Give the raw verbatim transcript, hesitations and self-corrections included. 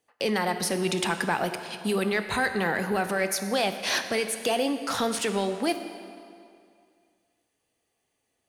In that episode, we do talk about like you and your partner, whoever it's with, but it's getting comfortable with